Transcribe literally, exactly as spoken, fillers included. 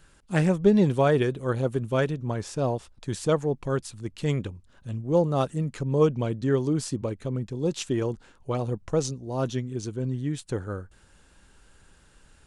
I have been invited, or have invited myself, to several parts of the kingdom, and will not incommode my dear Lucy by coming to Lichfield while her present lodging is of any use to her.